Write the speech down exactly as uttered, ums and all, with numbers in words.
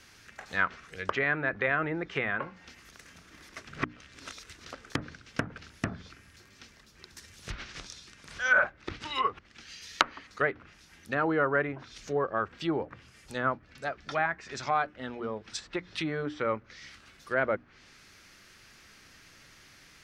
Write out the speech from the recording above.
Now, I'm going to jam that down in the can. Great. Now we are ready for our fuel. Now, that wax is hot and will stick to you, so grab a